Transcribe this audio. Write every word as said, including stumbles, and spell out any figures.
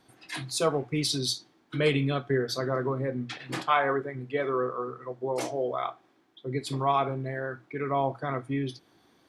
several pieces mating up here, so I got to go ahead and, and tie everything together, or, or it'll blow a hole out. So get some rod in there, get it all kind of fused.